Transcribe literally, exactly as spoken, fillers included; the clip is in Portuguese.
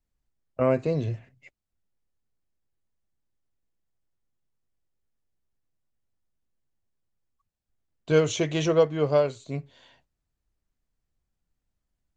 Não entendi. Eu cheguei a jogar Biohazard, sim.